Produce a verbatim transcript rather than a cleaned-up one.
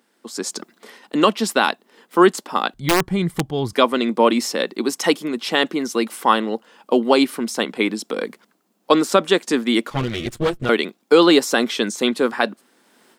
system. And not just that, for its part, European football's governing body said it was taking the Champions League final away from Saint Petersburg. On the subject of the economy, it's worth noting, earlier sanctions seem to have had